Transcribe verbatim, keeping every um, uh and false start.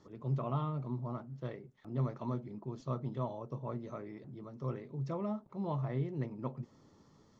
啲工作啦。咁可能即係因為咁嘅緣故，所以變咗我都可以去移民到嚟澳洲啦。咁我喺零六